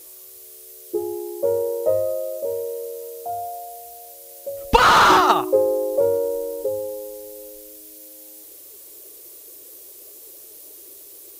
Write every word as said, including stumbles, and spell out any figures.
爸！